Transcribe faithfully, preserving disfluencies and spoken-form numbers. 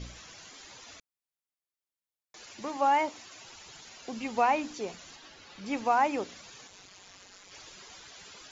Бывает. Убиваете. Девают.